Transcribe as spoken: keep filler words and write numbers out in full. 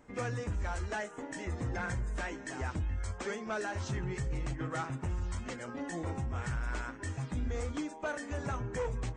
Tolika life lilang saya Joy malashiri injura Ninam kuma Meyi pargalampong